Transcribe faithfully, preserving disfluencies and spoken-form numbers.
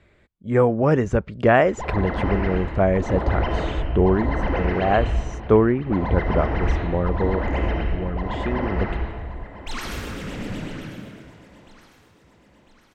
Yo, what is up, you guys? Coming at you with another Fireside Talk stories. The last story we were talking about Miss Marvel and War Machine. Look